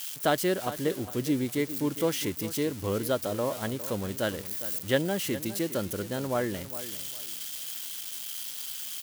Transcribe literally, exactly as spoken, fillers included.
ताचेर आपले उपजिविकेक पुरतो शेतीचेर भर जातालो आनी कमयताले. जेन्ना शेतीचें तंत्रज्ञान वाडलें